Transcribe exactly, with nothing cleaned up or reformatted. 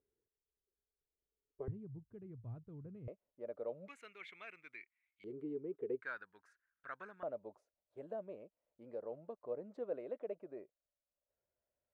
பழைய புக் கடையை பார்த்த உடனே எனக்கு ரொம்ப சந்தோஷமா இருந்தது. எங்கேயுமே கிடைக்காத புக்ஸ், பிரபலமான புக்ஸ் எல்லாமே இங்க ரொம்ப குறைஞ்ச விலையில கிடைக்குது.